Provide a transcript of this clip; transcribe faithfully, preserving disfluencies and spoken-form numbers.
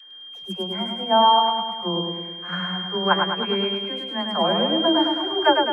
디제이 하세요. 또, 아, 또 악기를 키우시면서 얼마나 하루가